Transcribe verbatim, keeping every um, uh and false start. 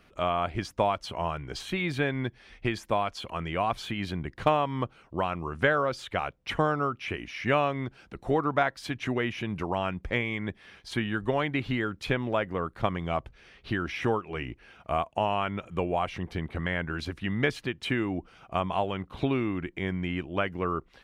Uh, his thoughts on the season, his thoughts on the offseason to come, Ron Rivera, Scott Turner, Chase Young, the quarterback situation, Daron Payne. So you're going to hear Tim Legler coming up here shortly uh, on the Washington Commanders. If you missed it, too, um, I'll include in the Legler